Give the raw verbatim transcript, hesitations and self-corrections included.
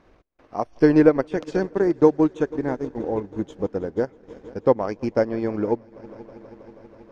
After nila ma-check, siyempre, double check din natin kung all goods ba talaga. Ito, makikita nyo yung loob.